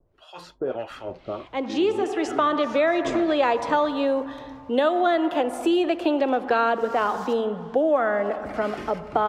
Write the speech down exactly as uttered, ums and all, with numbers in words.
prospère enfantin. And Jesus responded, "Very truly, I tell you, no one can see the kingdom of God without being born from above."